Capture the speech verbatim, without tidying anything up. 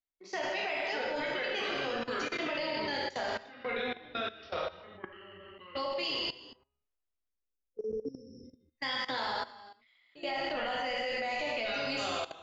sir पे बैठते हो बोल भी नहीं देते हो जितने बड़े उतना अच्छा बड़े उतना अच्छा टोपी हाँ हाँ यार थोड़ा सा ऐसे मैं क्या कहती हूँ